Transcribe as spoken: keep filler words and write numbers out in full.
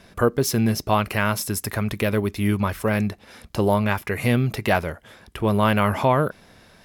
Purpose in this podcast is to come together with you, my friend, to long after Him together, to align our heart